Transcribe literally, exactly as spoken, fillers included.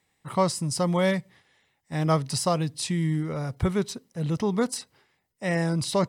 podcast in some way. And I've decided to uh, pivot a little bit and start